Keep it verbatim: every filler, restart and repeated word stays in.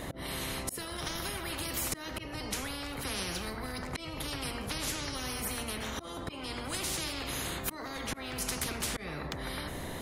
So often we get stuck in the dream phase where we're thinking and visualizing and hoping and wishing for our dreams to come true.